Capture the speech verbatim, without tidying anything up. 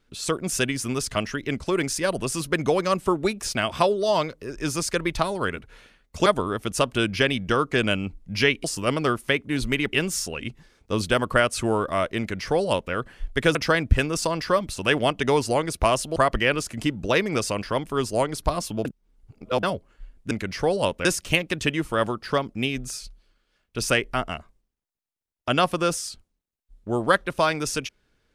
certain cities in this country, including Seattle. This has been going on for weeks now. How long is this going to be tolerated? Clever if it's up to Jenny Durkin and Jay, so them and their fake news media Inslee, those Democrats who are uh, in control out there, because they try and pin this on Trump. So they want to go as long as possible. Propagandists can keep blaming this on Trump for as long as possible. Oh, no, in control out there. This can't continue forever. Trump needs to say, uh-uh. Enough of this. We're rectifying the situation.